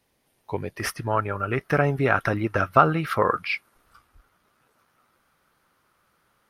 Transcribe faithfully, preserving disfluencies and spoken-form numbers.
Come testimonia una lettera inviatagli da Valley Forge.